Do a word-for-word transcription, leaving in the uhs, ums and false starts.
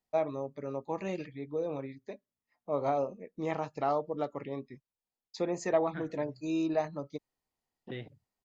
¿no? Pero no corres el riesgo de morirte ahogado eh, ni arrastrado por la corriente. Suelen ser aguas muy tranquilas, no tienen Sí.